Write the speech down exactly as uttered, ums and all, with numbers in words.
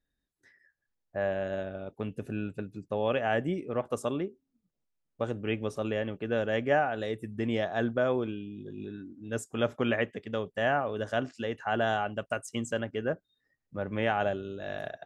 آه كنت في ال- في ال- في الطوارئ عادي، رحت اصلي، واخد بريك بصلي يعني وكده، راجع لقيت الدنيا قلبة والناس كلها في كل حتة كده وبتاع، ودخلت لقيت حالة عندها بتاع تسعين سنة كده مرمية على ال